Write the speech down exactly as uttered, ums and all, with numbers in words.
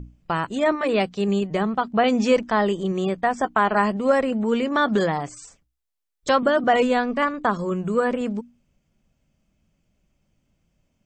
Pak, ia meyakini dampak banjir kali ini tak separah dua ribu lima belas. Coba bayangkan tahun dua ribu